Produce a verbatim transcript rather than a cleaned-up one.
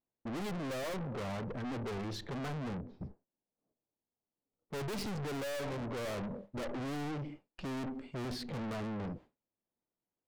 we love God and obey His commandments. For this is the love of God, that we keep His commandments.